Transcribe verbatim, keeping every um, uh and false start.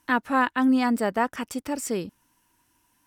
आफा आंनि आनजादआ खाथिथारसै.